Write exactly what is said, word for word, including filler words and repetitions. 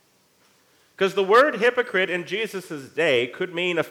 Because the word hypocrite in Jesus' day could mean a